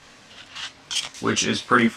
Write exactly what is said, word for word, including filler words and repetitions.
which is pretty